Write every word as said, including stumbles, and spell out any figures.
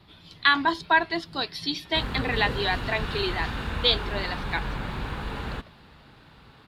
Ambas partes coexisten en relativa tranquilidad dentro de las cárceles.